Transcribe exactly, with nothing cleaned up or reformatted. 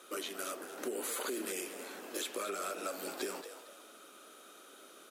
imaginable pour freiner, n'est-ce pas, la, la montée en